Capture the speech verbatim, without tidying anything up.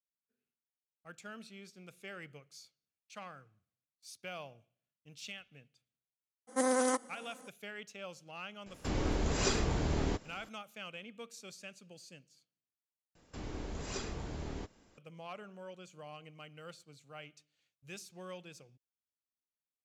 are terms used in the fairy books: charm, spell, enchantment. I left the fairy tales lying on the floor, and I have not found any book so sensible since. But the modern world is wrong, and my nurse was right. This world is a